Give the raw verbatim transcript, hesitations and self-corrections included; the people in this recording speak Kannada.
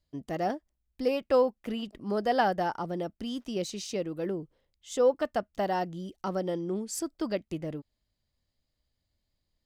ನಂತರ ಪ್ಲೇಟೋ ಕ್ರೀಟ್ ಮೊದಲಾದ ಅವನ ಪ್ರೀತಿಯ ಶಿಷ್ಯರುಗಳು ಶೋಕತಪ್ತರಾಗಿ ಅವನನ್ನು ಸುತ್ತುಗಟ್ಟಿದರು